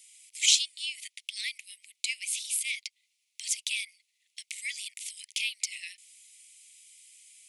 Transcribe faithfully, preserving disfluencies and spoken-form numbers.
If she knew that the blind one would do as he said, but again, a brilliant thought came to her.